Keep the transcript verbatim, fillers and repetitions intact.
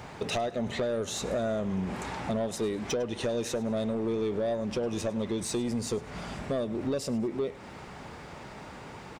attacking players, um, and obviously Georgie Kelly's someone I know really well, and Georgie's having a good season. So, no, listen, we. we